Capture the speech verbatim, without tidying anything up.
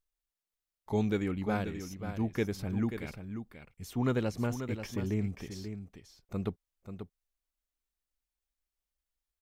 Conde de Olivares, Conde de Olivares y Duque de Sanlúcar, Sanlúcar, es una de las más, de las excelentes, más excelentes, tanto, tanto